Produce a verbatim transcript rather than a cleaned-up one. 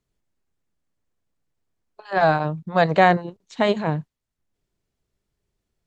เบื่อเหมือนกันใช่ค่ะ